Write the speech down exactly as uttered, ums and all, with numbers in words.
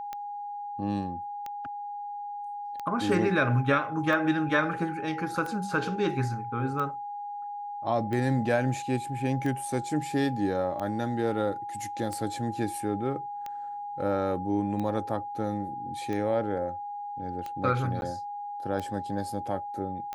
Hmm. Ama şey değil Benim yani bu, gel, bu gel, benim gelmiş geçmiş en kötü saçım saçım değil kesinlikle. O yüzden Abi benim gelmiş geçmiş en kötü saçım şeydi ya. Annem bir ara küçükken saçımı kesiyordu. Ee, bu numara taktığın şey var ya, nedir? tıraş Makineye. makinesi. Tıraş makinesine taktığın